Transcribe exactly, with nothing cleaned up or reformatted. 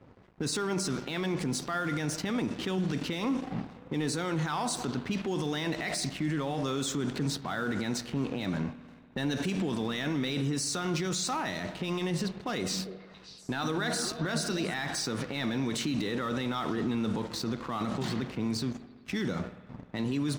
The servants of Ammon conspired against him and killed the king in his own house, but the people of the land executed all those who had conspired against King Ammon. Then the people of the land made his son Josiah king in his place. Now the rest, rest of the acts of Ammon which he did, are they not written in the books of the chronicles of the kings of Judah? And he was